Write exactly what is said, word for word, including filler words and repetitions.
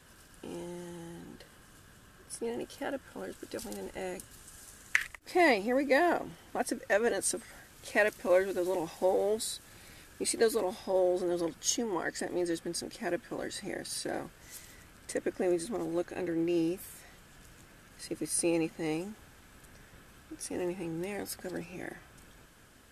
And not seen any caterpillars, but definitely an egg. Okay, here we go. Lots of evidence of caterpillars with those little holes. You see those little holes and those little chew marks, that means there's been some caterpillars here. So typically we just want to look underneath, see if we see anything. Not seeing anything there. Let's look over here.